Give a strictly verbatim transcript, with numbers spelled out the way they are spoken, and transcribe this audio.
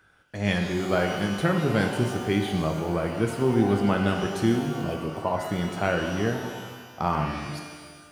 Man, dude, like in terms of anticipation level, like this movie was my number two, like across the entire year. Um,